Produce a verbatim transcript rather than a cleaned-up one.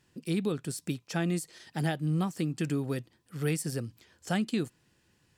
able to speak Chinese and had nothing to do with racism. Thank you.